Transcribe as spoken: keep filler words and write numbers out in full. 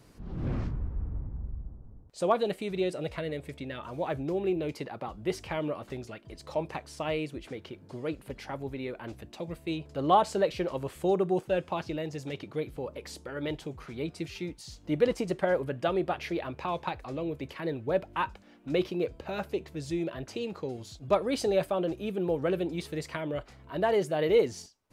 So I've done a few videos on the Canon M fifty now, and what I've normally noted about this camera are things like its compact size, which make it great for travel video and photography. The large selection of affordable third-party lenses make it great for experimental creative shoots. The ability to pair it with a dummy battery and power pack along with the Canon web app, making it perfect for Zoom and team calls. But recently I found an even more relevant use for this camera, and that is that it is